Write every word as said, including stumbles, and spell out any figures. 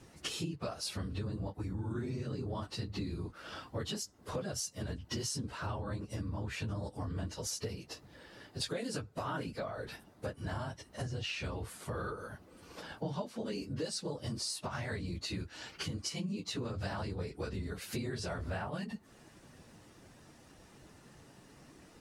keep us from doing what we really want to do, or just put us in a disempowering emotional or mental state. It's great as a bodyguard, but not as a chauffeur. Well, hopefully this will inspire you to continue to evaluate whether your fears are valid